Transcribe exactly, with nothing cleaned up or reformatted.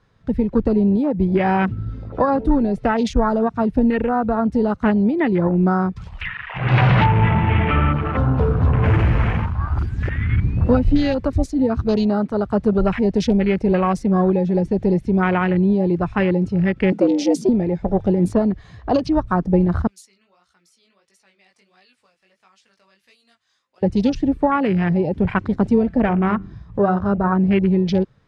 في الكتل النيابية. وتونس تعيش على وقع الفن الرابع انطلاقا من اليوم. وفي تفاصيل أخبارنا، انطلقت بضاحية الشمالية للعاصمة أولى جلسات الاستماع العلنية لضحايا الانتهاكات الجسيمة لحقوق الإنسان التي وقعت بين خمسة وخمسين وتسعمائة وألف وثلاثة عشر وألفين، والتي تشرف عليها هيئة الحقيقة والكرامة. وغاب عن هذه الجلسة